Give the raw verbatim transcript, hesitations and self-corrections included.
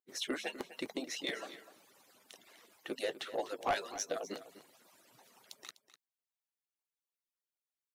extrusion techniques here to get all the pylons done.